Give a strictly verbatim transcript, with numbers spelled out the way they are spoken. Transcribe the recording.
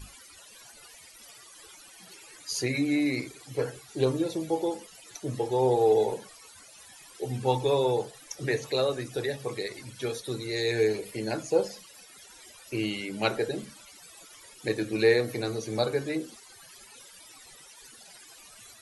Sí, pero lo mío es un poco, un poco, un poco mezclado de historias porque yo estudié finanzas y marketing. Me titulé en finanzas y marketing